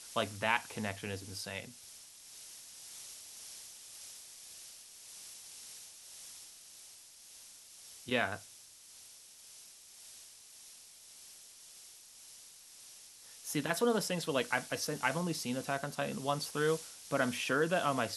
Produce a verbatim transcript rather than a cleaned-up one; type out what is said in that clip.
Like, that connection is insane. Yeah. See, that's one of those things where, like, I've, I said, I've only seen Attack on Titan once through, but I'm sure that on my